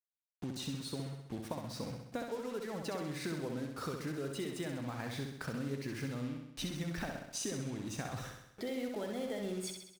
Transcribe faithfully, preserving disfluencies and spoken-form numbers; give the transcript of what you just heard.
不轻松不放松。但欧洲的这种教育是我们可值得借鉴的吗？还是可能也只是能听听看羡慕一下了？对于国内的年轻